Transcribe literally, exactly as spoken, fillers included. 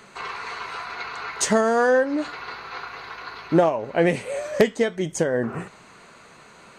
Turn. No, I mean, it can't be turn.